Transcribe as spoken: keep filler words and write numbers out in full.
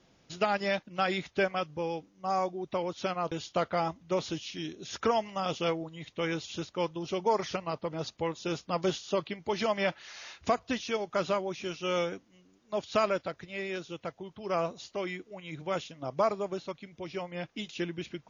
zdanie na ich temat, bo na ogół ta ocena jest taka dosyć skromna, że u nich to jest wszystko dużo gorsze, natomiast w Polsce jest na wysokim poziomie. Faktycznie okazało się, że no wcale tak nie jest, że ta kultura stoi u nich właśnie na bardzo wysokim poziomie i chcielibyśmy